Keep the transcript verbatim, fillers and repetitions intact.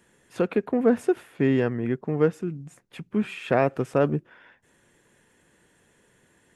Só que é conversa feia, amiga. Conversa, tipo, chata, sabe?